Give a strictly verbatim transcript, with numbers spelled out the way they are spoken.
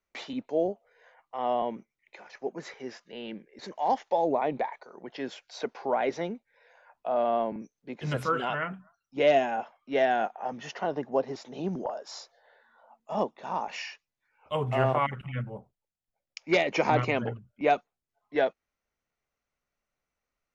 people. Um, gosh, what was his name? He's an off-ball linebacker, which is surprising. Um, because in the first not, round? Yeah, yeah. I'm just trying to think what his name was. Oh, gosh. Oh, Jahad um, Campbell. Yeah, Jahad Campbell. Him. Yep, yep.